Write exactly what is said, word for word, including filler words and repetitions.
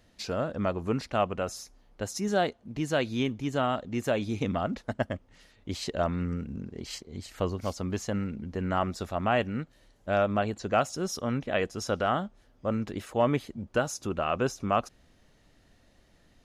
immer gewünscht habe, dass, dass dieser, dieser, je, dieser, dieser jemand, ich, ähm, ich, ich versuche noch so ein bisschen den Namen zu vermeiden, äh, mal hier zu Gast ist. Und ja, jetzt ist er da. Und ich freue mich, dass du da bist. Magst